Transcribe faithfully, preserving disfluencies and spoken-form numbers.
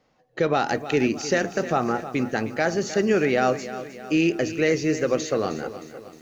que va adquirir certa fama pintant cases senyorials i esglésies de Barcelona.